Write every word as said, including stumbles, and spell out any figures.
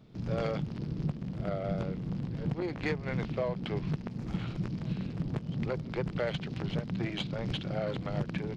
Uh, uh, have we given any thought to letting Pitmaster present these things to Eisenhower too,